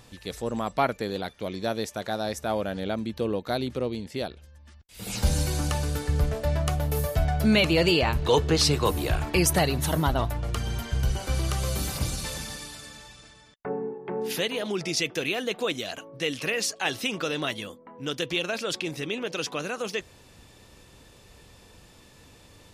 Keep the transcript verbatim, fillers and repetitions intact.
y que forma parte de la actualidad destacada a esta hora en el ámbito local y provincial. Mediodía. COPE Segovia. Estar informado. Feria Multisectorial de Cuéllar, del tres al cinco de mayo. No te pierdas los quince mil metros cuadrados de